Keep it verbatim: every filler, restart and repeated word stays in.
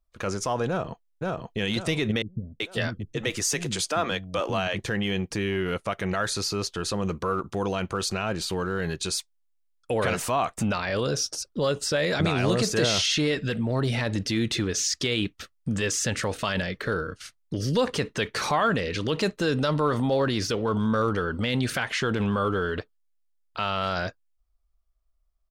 because it's all they know. No, you know, you no, think it'd make, make yeah, it'd make you sick at your stomach, but like turn you into a fucking narcissist or some of the borderline personality disorder, and it just or kind of fucked. Nihilist, let's say. I mean, Nihilist, look at the yeah. shit that Morty had to do to escape this central finite curve. Look at the carnage. Look at the number of Mortys that were murdered, manufactured and murdered. Uh,